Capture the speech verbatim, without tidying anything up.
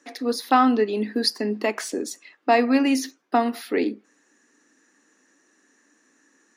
It was founded in Houston, Texas by Willis Pumphrey.